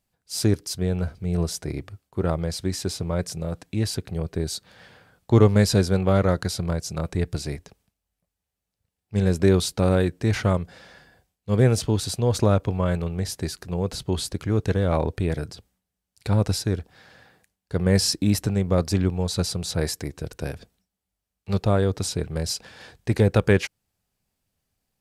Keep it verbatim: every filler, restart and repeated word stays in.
sirds viena mīlestība, kurā mēs visi esam aicināti iesakņoties, kuru mēs aizvien vairāk esam aicināti iepazīt. Mīļais Dievs, tā ir tiešām no vienas puses noslēpumaina un mistiska, no otras puses tik ļoti reāla pieredze. Kā tas ir, ka mēs īstenībā dziļumos esam saistīti ar Tevi? Nu tā jau tas ir, mēs tikai tāpēc